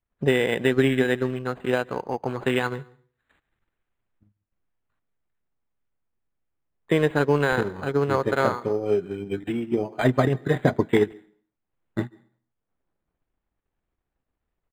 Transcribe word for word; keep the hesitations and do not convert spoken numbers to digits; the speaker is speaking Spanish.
de, de brillo, de luminosidad o, o como se llame. ¿Tienes alguna sí, alguna otra? Todo el, el brillo. Hay varias empresas porque